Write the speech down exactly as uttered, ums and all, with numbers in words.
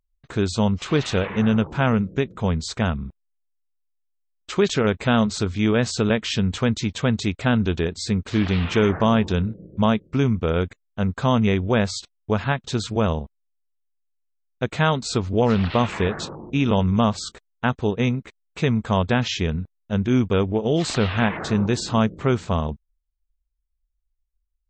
hackers on Twitter in an apparent Bitcoin scam. Twitter accounts of U S election twenty twenty candidates including Joe Biden, Mike Bloomberg, and Kanye West, were hacked as well. Accounts of Warren Buffett, Elon Musk, Apple Incorporated, Kim Kardashian, and Uber were also hacked in this high profile.